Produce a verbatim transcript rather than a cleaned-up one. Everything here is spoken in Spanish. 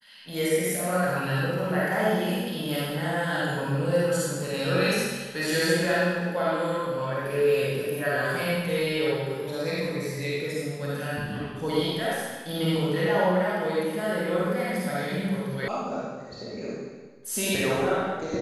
Y es que estaba caminando por la calle y había como en uno de los contenedores, pues yo siempre ando un poco al loro como a ver qué, qué tira la gente o qué cosas hay, porque sí sé que se encuentran joyitas y me encontré la obra poética de Lorca en español y en portugués. Anda, ¿en serio? Sí, te lo juro. ¿Qué